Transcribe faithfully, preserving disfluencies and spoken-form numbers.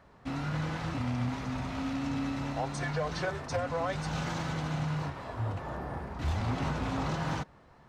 Onto junction, turn right.